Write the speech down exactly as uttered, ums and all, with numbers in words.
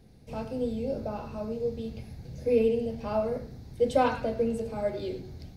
talking to you about how we will be creating the power, the track that brings the power to you.